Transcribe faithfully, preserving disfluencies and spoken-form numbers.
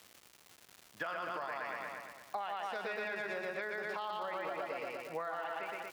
Done with Brian. All right, so then there's the, there's the Tom Brady update, where I think